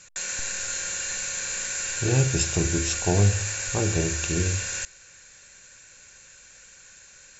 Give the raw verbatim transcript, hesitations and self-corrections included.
ляпис трубецкой огоньки.